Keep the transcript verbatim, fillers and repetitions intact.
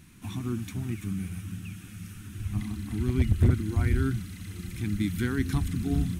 one hundred twenty per minute. Uh, a really good rider can be very comfortable